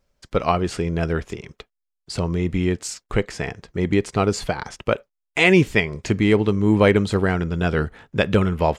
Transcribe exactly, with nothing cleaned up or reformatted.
but obviously nether themed. So maybe it's quicksand. Maybe it's not as fast, but anything to be able to move items around in the nether that don't involve